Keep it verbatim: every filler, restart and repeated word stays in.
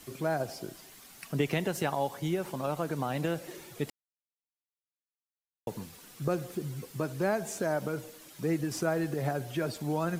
classes. Und ihr kennt das ja auch hier von eurer Gemeinde mit But but that Sabbath they decided to have just one